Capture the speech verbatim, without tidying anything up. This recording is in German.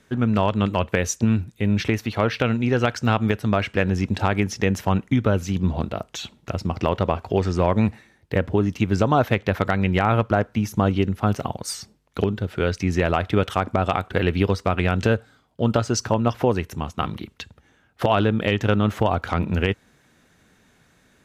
Im Norden und Nordwesten. In Schleswig-Holstein und Niedersachsen haben wir zum Beispiel eine sieben Tage Inzidenz von über siebenhundert. Das macht Lauterbach große Sorgen. Der positive Sommereffekt der vergangenen Jahre bleibt diesmal jedenfalls aus. Grund dafür ist die sehr leicht übertragbare aktuelle Virusvariante und dass es kaum noch Vorsichtsmaßnahmen gibt. Vor allem Älteren und Vorerkrankten reden.